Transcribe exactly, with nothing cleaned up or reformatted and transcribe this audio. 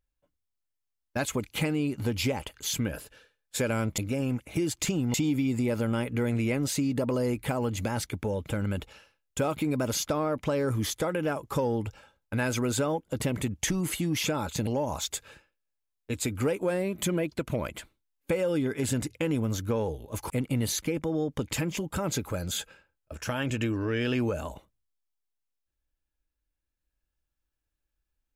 That's what Kenny the Jet Smith said on To Game his team T V the other night during the N C double A college basketball tournament, talking about a star player who started out cold and as a result attempted too few shots and lost. It's a great way to make the point. Failure isn't anyone's goal, of course, an inescapable potential consequence of trying to do really well.